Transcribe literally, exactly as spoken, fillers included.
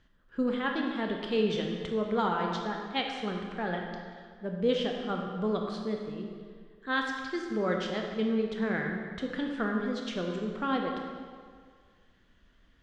who, having had occasion to oblige that excellent prelate, the Bishop of Bullocksmithy, asked his lordship in return to confirm his children privately.